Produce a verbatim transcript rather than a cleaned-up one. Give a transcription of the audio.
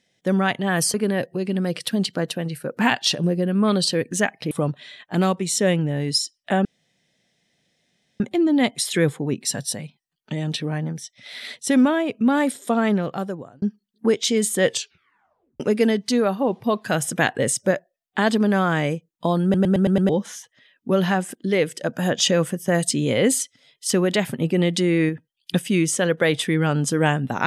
them right now. So we're going to we're going to make a twenty by twenty foot patch, and we're going to monitor exactly from, and I'll be sowing those um, in the next three or four weeks, I'd say, antirrhinums. So my my final other one, which is that we're going to do a whole podcast about this, but Adam and I on North will have lived at Perch Hill for thirty years, so we're definitely going to do a few celebratory runs around that.